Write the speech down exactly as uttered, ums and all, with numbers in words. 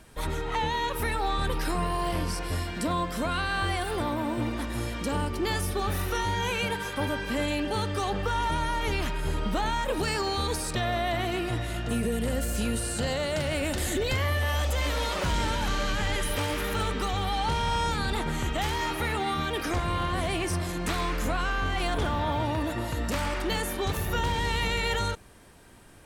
Everyone cries, don't cry alone. Darkness will fade, all the pain will go by, but we will stay, even if you say, you dim eyes, life will go on. Everyone cries, don't cry alone. Darkness will fade.